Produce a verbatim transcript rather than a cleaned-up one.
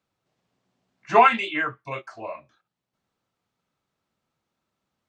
Join the Ear Book Club.